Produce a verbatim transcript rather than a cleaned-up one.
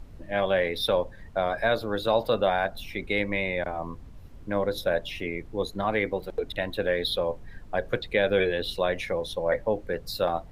L A. So uh, as a result of that, she gave me um, notice that she was not able to attend today. So I put together this slideshow. So I hope it's uh,